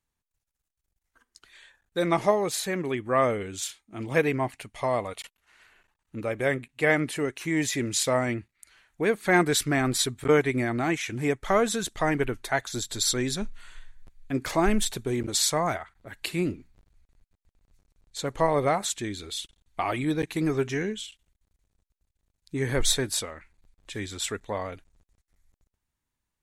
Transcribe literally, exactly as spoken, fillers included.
Then the whole assembly rose and led him off to Pilate, and they began to accuse him, saying, "We have found this man subverting our nation. He opposes payment of taxes to Caesar and claims to be Messiah, a king." So Pilate asked Jesus, "Are you the king of the Jews?" "You have said so," Jesus replied.